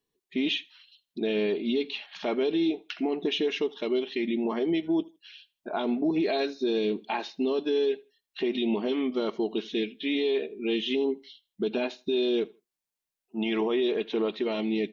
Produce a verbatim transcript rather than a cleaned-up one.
پیش یک خبری منتشر شد، خبر خیلی مهمی بود. انبوهی از اسناد خیلی مهم و فوق سری رژیم به دست نیروهای اطلاعاتی و امنیتی